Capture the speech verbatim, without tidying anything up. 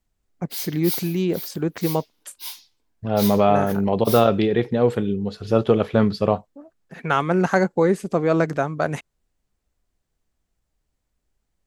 absolutely absolutely ما. يعني ما بقى احنا الموضوع ده بيقرفني قوي في المسلسلات والافلام بصراحه. احنا عملنا حاجة كويسة، طب يلا يا جدعان بقى